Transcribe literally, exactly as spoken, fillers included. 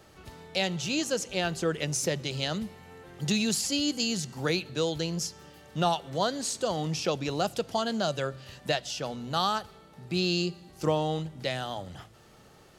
And Jesus answered and said to him, do you see these great buildings? Not one stone shall be left upon another that shall not be thrown down.